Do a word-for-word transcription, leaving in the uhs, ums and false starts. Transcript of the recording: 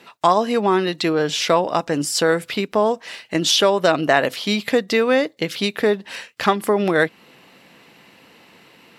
All he wanted to do is show up and serve people and show them that if he could do it, if he could come from where